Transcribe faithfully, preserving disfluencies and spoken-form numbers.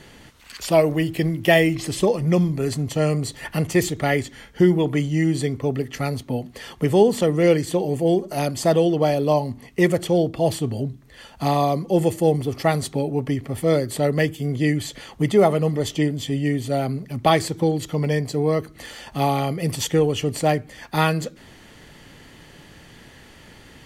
So we can gauge the sort of numbers in terms, anticipate who will be using public transport. We've also really sort of all, um, said all the way along, if at all possible, um, other forms of transport would be preferred. So making use, we do have a number of students who use um, bicycles coming into work, um, into school, I should say, and